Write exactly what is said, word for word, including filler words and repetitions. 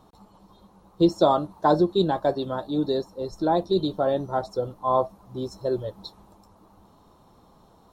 His son Kazuki Nakajima uses a slightly different version of this helmet.